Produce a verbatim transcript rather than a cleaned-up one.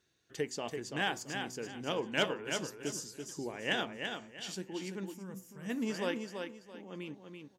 takes off takes his mask and he says, no, never, never, this is, this is who I am. She's like, well, even for a friend? He's like, he's like, well, I mean, I mean,